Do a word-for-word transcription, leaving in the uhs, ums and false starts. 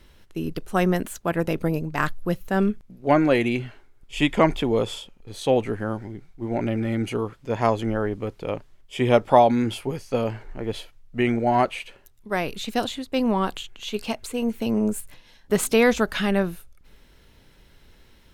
the deployments? What are they bringing back with them? One lady, she come to us, a soldier here. We, we won't name names or the housing area, but uh, she had problems with, uh, I guess, being watched. Right. She felt she was being watched. She kept seeing things. The stairs were kind of